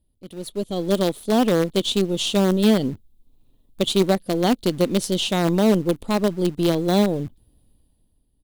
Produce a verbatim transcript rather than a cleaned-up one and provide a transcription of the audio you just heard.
It was with a little flutter that she was shown in, but she recollected that Missus Charmone would probably be alone.